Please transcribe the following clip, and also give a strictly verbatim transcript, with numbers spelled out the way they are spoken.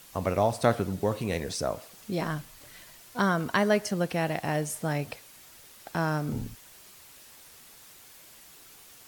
Um, but it all starts with working on yourself. Yeah. Um, I like to look at it as like, um,